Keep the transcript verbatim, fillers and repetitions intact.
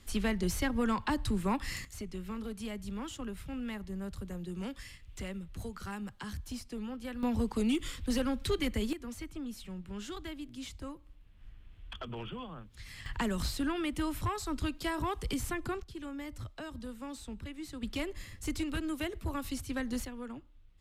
Festival de Cerf-Volant à tout vent. C'est de vendredi à dimanche sur le front de mer de Notre-Dame-de-Mont. Thème, programme, artiste mondialement reconnu. Nous allons tout détailler dans cette émission. Bonjour David Guichetot. Ah, bonjour. Alors, selon Météo France, entre quarante et cinquante kilomètres heure de vent sont prévus ce week-end. C'est une bonne nouvelle pour un festival de Cerf-Volant ?